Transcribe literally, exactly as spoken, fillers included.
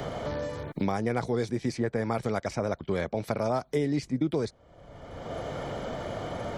Mañana jueves diecisiete de marzo en la Casa de la Cultura de Ponferrada, el Instituto de